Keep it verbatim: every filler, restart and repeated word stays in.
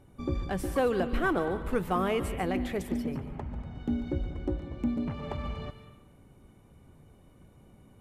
A solar panel provides electricity.